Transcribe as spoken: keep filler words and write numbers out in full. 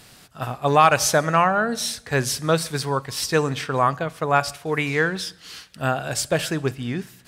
uh, a lot of seminars, because most of his work is still in Sri Lanka for the last forty years, uh, especially with youth.